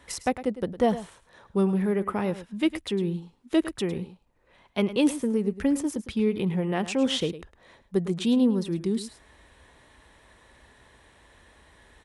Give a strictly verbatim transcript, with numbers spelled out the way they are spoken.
expected but death, when we heard a cry of victory, victory. And instantly the princess appeared in her natural shape, but the genie was reduced